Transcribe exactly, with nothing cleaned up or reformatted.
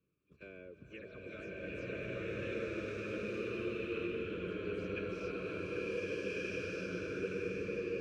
Uh, we had a couple guys.